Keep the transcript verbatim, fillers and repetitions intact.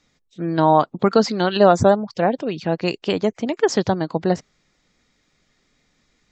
No, porque si no le vas a demostrar a tu hija que, que ella tiene que ser también complaciente.